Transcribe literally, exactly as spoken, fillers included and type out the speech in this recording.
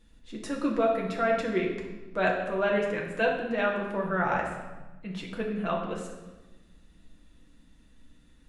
She took a book and tried to read, but the letters danced up and down before her eyes, and she couldn't help listening.